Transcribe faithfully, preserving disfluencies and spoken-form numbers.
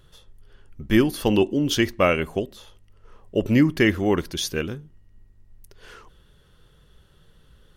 beeld van de onzichtbare God opnieuw tegenwoordig te stellen,